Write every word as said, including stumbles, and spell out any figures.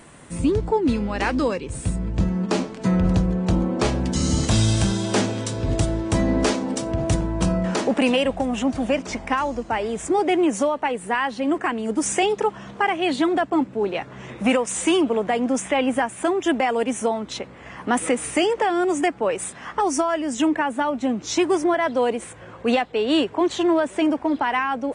cinco mil moradores. O primeiro conjunto vertical do país modernizou a paisagem no caminho do centro para a região da Pampulha. Virou símbolo da industrialização de Belo Horizonte. Mas sessenta anos depois, aos olhos de um casal de antigos moradores, o I A P I continua sendo comparado